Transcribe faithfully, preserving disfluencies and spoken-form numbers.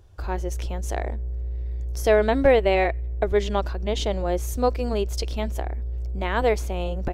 causes cancer. So remember, their original cognition was smoking leads to cancer. Now they're saying by